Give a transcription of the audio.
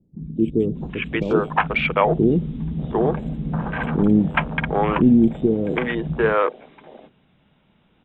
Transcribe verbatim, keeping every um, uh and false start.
Später, später Verstauch. So. so. Und, Und irgendwie ist der, irgendwie ist der